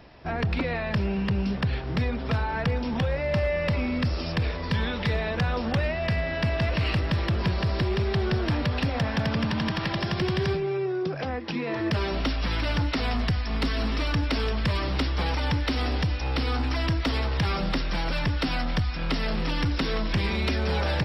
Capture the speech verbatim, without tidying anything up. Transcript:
Again, been fighting ways to get away, to see you again, see you again.